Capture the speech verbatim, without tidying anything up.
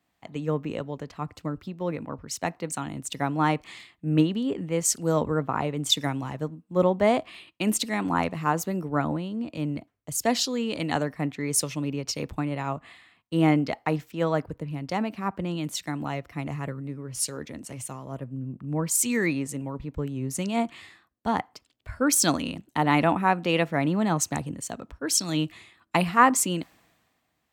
that you'll be able to talk to more people, get more perspectives on Instagram Live. Maybe this will revive Instagram Live a little bit. Instagram Live has been growing in, especially in other countries, Social Media Today pointed out. And I feel like with the pandemic happening, Instagram Live kind of had a new resurgence. I saw a lot of more series and more people using it. But personally, and I don't have data for anyone else backing this up, but personally, I have seen